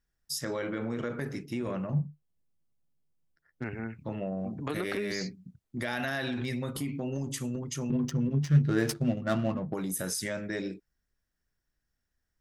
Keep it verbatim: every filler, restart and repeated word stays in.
se vuelve muy repetitivo, ¿no? Ujú. Como ¿Vos no que crees? gana el mismo equipo mucho, mucho, mucho, mucho, entonces como una monopolización del,